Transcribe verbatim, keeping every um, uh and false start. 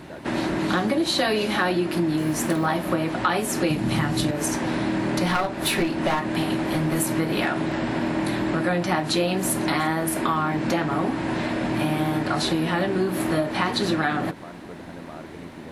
I'm going to show you how you can use the LifeWave IceWave patches to help treat back pain in this video. We're going to have James as our demo, and I'll show you how to move the patches around.